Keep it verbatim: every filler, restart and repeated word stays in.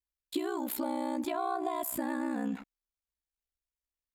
You've learned your lesson.